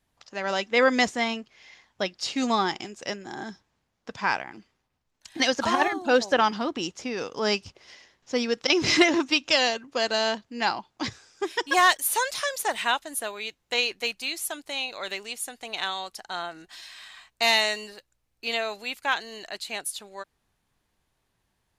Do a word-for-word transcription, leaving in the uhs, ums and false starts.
So they were like, they were missing like two lines in the the pattern. And it was a pattern oh. posted on Hobie too. Like, so you would think that it would be good, but uh, no. Yeah, sometimes that happens though, where you, they, they do something or they leave something out. Um, and, you know, we've gotten a chance to work